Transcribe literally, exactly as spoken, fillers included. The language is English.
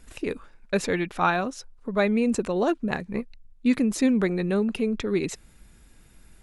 Phew, asserted Files, for by means of the love magnet, you can soon bring the Gnome King to reason.